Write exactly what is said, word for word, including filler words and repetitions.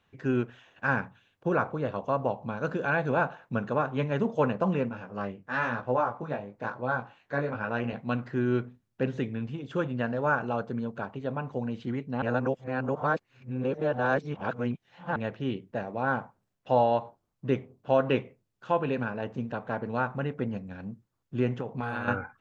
คืออ่าผู้หลักผู้ใหญ่เขาก็บอกมาก็คืออันนั้นคือว่าเหมือนกับว่ายังไงทุกคนเนี่ยต้องเรียนมหาลัยอ่าเพราะว่าผู้ใหญ่กะว่าการเรียนมหาลัยเนี่ยมันคือเป็นสิ่งหนึ่งที่ช่วยยืนยันได้ว่าเราจะมีโอกาสที่จะมั่นคงในชีวิตนะงานนกงานนกว่าเนฟเนียได้ที่พักอะไรไงพี่แต่ว่าพอเด็กพอเด็กเข้าไปเรียนมหาลัยจริงกลับกลายเป็นว่าไม่ได้เป็นอย่างนั้นเรียนจบมาอ่า